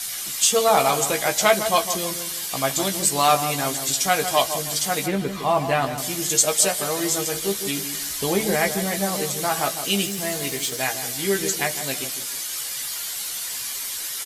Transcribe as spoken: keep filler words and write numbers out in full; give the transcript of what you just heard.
chill out. I was like, I tried to talk to him. Um, I joined his lobby, and I was just trying to talk to him, just trying to get him to calm down. Like, he was just upset for no reason. I was like, look, dude, the way you're acting right now is not how any clan leader should act. Like, you are just acting like a